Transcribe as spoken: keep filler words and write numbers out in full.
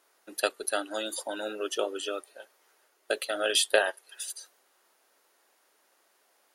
تک و تنها این خانم رو جا به جا کرد و کمرش درد گرفت.